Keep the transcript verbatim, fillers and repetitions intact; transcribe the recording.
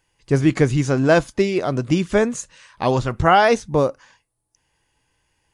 just because he's a lefty on the defense. I was surprised, but